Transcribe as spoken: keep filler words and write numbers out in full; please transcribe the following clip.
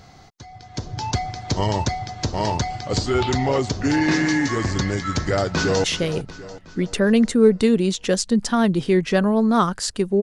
Uh, uh, I said it must be, cause the nigga got dope. Shade, returning to her duties just in time to hear General Knox give orders.